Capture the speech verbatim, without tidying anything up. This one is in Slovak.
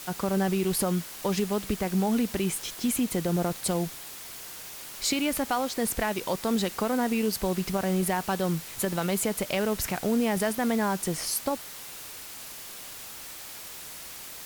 a koronavírusom. O život by tak mohli prísť tisíce domorodcov. Šíria sa falošné správy o tom, že koronavírus bol vytvorený Západom. Za dva mesiace Európska únia zaznamenala cez sto